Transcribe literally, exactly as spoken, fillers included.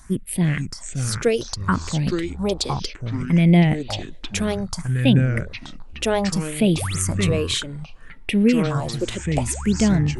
flat, straight, upright, straight, rigid, upright, and inert, rigid, trying to think, inert, trying to face the situation, to realise what had best be done.